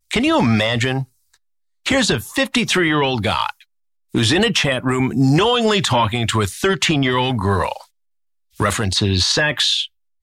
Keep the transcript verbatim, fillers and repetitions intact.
Can you imagine? Here's a fifty-three-year-old guy who's in a chat room knowingly talking to a thirteen-year-old girl. References sex,